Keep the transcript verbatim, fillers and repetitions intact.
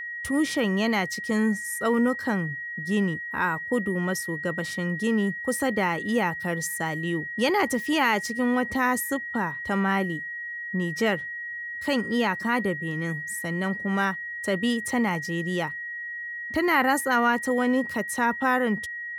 Tushen yana cikin tsaunukan Gini a kudu maso gabashin Gini kusa da iyakar Saliyo. Yana tafiya a cikin wata siffa ta Mali, Nijar, kan iyaka da Benin, sannan kuma ta bi ta Najeriya. Tana ratsawa ta wani katafaren